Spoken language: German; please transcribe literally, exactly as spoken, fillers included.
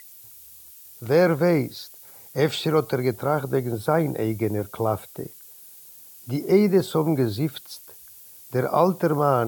Wer weiß, öfter hat er getracht wegen sein eigener Klafte. Die Eides haben gesifzt, der alte Mann